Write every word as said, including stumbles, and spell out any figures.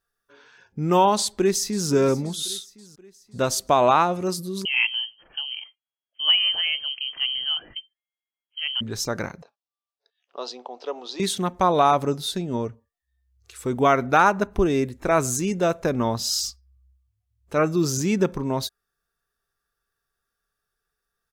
Nós precisamos das palavras dos Bíblia Sagrada. Nós encontramos isso na palavra do Senhor, que foi guardada por Ele, trazida até nós, traduzida para o nosso